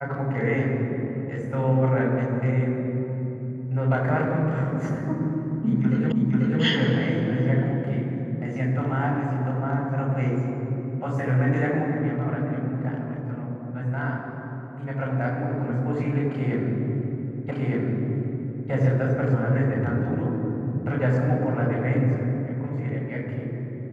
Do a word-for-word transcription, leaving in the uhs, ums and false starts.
Ah, como que ve, esto realmente nos va a acabar con todos. Y yo, y yo soy el rey. Yo decía como que me siento mal, me siento mal, pero pues posteriormente ya como que mi mamá ahora tenía como que, ah, no, esto no, no es nada. Y me preguntaba como que cómo es posible que, que, que a ciertas personas les dé tan duro, pero ya es como por la defensa. Yo consideraría que